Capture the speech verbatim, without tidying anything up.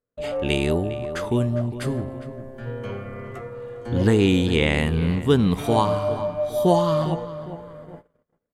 刘春柱。泪眼问花，花